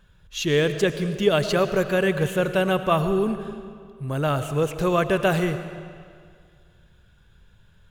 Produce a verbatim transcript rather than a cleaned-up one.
शेअरच्या किमती अशा प्रकारे घसरताना पाहून मला अस्वस्थ वाटत आहे.